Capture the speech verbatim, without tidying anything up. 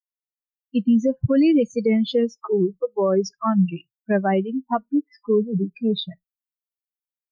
It is a fully residential school for boys only, providing public school education.